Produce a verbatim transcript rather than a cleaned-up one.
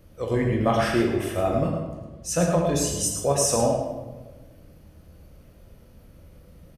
rue du Marché aux Femmes, cinquante-six trois cents